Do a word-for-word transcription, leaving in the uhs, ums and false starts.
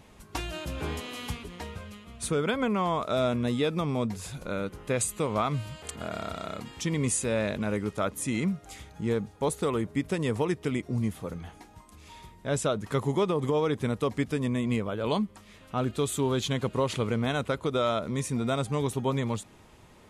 Svojevremeno na jednom od testova, čini mi se na regrutaciji, je postojalo i pitanje volite li uniforme. E sad, kako god da odgovorite na to pitanje ne, nije valjalo, ali to su već neka prošla vremena, tako da mislim da danas mnogo slobodnije možete